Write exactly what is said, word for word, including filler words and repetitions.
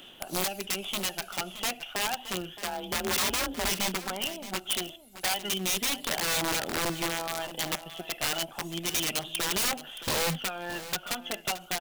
navigation as a concept for us as uh, young leaders leading the way, which is badly needed um, when you're in a Pacific Island community in Australia. So the concept of